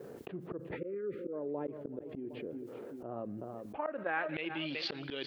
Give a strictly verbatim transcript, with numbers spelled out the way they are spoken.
to prepare for a life in the future. Um, part of that may be some good